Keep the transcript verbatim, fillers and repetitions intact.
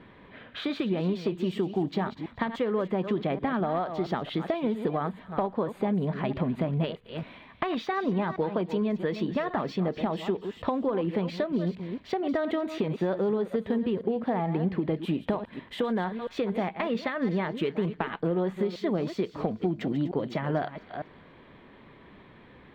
失事原因是技术故障，它坠落在住宅大楼，至少十三人死亡，包括三名孩童在内。爱沙尼亚国会今天则是以压倒性的票数通过了一份声明，声明当中谴责俄罗斯吞并乌克兰领土的举动，说呢，现在爱沙尼亚决定把俄罗斯视为是恐怖主义国家了。